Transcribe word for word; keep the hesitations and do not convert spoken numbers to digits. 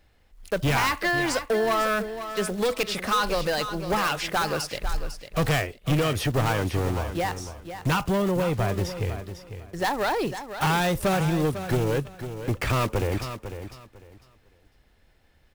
The yeah. Packers, or just look at Chicago and be like, wow, Chicago stinks. Okay, you know I'm super high on Jalen Hurts. Yes. Not blown away by this game. Is that right? I thought he looked good and competent.